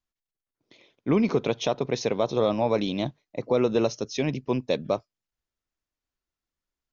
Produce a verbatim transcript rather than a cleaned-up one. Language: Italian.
L'unico tracciato preservato dalla nuova linea è quello della stazione di Pontebba.